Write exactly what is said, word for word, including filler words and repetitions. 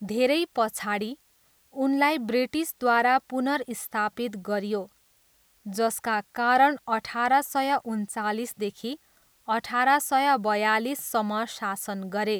धेरै पछाडि, उनलाई ब्रिटिसद्वारा पुनर्स्थापित गरियो, जसका कारण अठार सय उन्चालिसदेखि अठार सय बयालिससम्म शासन गरे।